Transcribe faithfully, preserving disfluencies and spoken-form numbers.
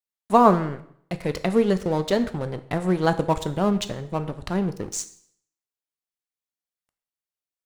Fun! Echoed every little old gentleman in every leather-bottomed armchair in Vondervoort Imertens.